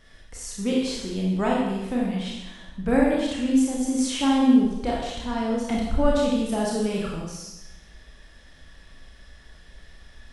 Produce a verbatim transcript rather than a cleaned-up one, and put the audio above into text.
Richly and brightly furnished, burnished recesses shining with Dutch tiles and Portuguese azulejos.